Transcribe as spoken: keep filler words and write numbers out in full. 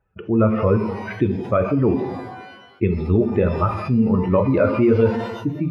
Olaf Scholz stimmt zweifellos. Im Sog der Masken- und Lobbyaffäre ist die